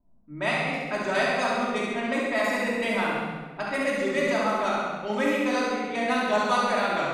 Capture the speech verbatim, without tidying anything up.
ਮੈਂ ਇਸ ਅਜਾਇਬ ਘਰ ਨੂੰ ਦੇਖਣ ਲਈ ਪੈਸੇ ਦਿੱਤੇ ਹਨ ਅਤੇ ਮੈਂ ਜਿਵੇਂ ਚਾਹਾਂਗਾ ਉਵੇਂ ਹੀ ਕਲਾਕ੍ਰਿਤੀਆਂ ਨਾਲ ਗੱਲਬਾਤ ਕਰਾਂਗਾ!